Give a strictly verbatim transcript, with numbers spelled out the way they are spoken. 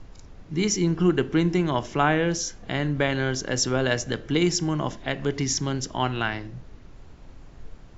These include the printing of flyers and banners as well as the placement of advertisements online.